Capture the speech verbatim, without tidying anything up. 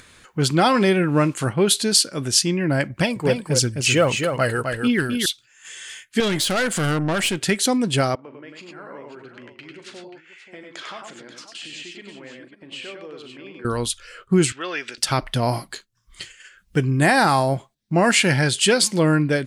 was nominated to run for hostess of the senior night banquet, banquet as, a, as joke a joke by her, by her peers. peers. Feeling sorry for her, Marcia takes on the job of making her over to be beautiful and confident so she can win and show those mean girls who is really the top dog. But now, Marcia has just learned that